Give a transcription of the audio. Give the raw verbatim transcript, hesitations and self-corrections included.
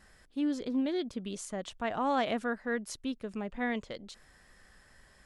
He was admitted to be such by all I ever heard speak of my parentage.